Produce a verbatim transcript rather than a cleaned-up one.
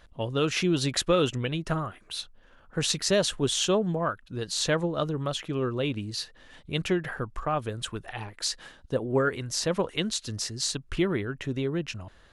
Although she was exposed many times, her success was so marked that several other muscular ladies entered her province with acts that were in several instances superior to the original.